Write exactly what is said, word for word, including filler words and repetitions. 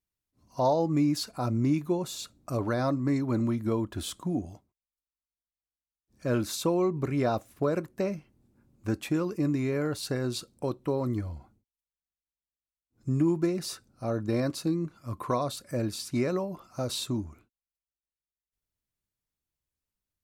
all mis amigos around me when we go to school. El sol brilla fuerte. The chill in the air says otoño. Nubes are dancing across el cielo azul.